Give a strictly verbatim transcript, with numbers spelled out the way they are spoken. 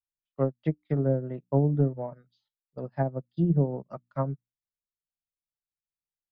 Particularly older ones will have a keyhole accompanying